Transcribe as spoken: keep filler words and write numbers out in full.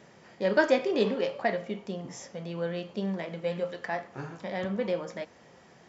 ya because I think they look at quite a few things when they were rating like the value of the card I I remember there was like